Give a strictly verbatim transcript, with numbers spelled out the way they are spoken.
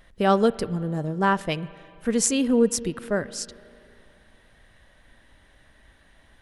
They all looked at one another, laughing, for to see who would speak first.